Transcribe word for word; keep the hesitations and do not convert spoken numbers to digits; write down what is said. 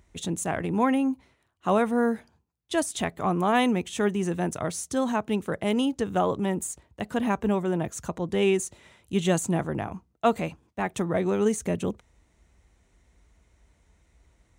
Saturday morning. However, just check online, make sure these events are still happening for any developments that could happen over the next couple days. You just never know. Okay, back to regularly scheduled